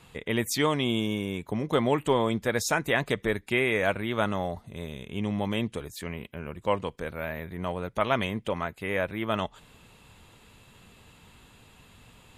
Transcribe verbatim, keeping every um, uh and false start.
Elezioni comunque molto interessanti anche perché arrivano eh, in un momento, elezioni lo ricordo per il rinnovo del Parlamento, ma che arrivano